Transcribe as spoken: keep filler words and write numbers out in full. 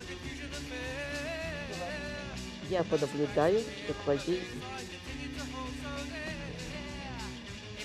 Я понаблюдаю, как в воде